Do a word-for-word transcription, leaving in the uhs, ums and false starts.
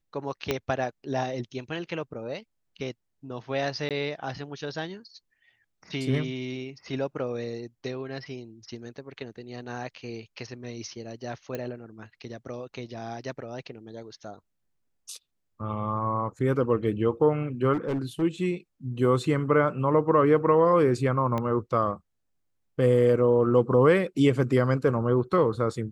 como que para la, el tiempo en el que lo probé, que no fue hace, hace muchos años, Sí, sí, sí lo probé de una sin, sin mente porque no tenía nada que, que se me hiciera ya fuera de lo normal, que ya probó, que ya haya probado y que no me haya gustado. ah, fíjate, porque yo con, yo el, el sushi, yo siempre no lo pro- había probado y decía, no, no me gustaba. Pero lo probé y efectivamente no me gustó. O sea, sí,